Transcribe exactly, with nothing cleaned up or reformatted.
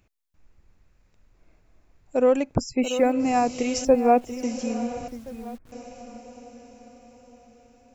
ролик посвященный а триста двадцать один